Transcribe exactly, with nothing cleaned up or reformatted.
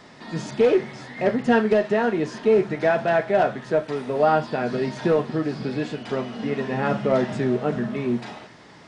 Escaped. Every time he got down, he escaped and got back up, except for the last time, but he still improved his position from being in the half guard to underneath.